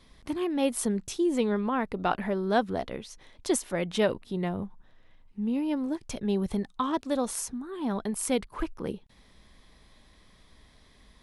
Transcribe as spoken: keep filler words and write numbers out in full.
Then I made some teasing remark about her love letters, just for a joke, you know. Miriam looked at me with an odd little smile and said quickly,